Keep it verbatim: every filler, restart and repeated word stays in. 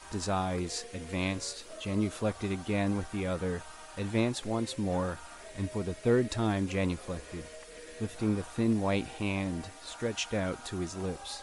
His eyes advanced, genuflected again with the other, advanced once more, and for the third time genuflected, lifting the thin white hand stretched out to his lips.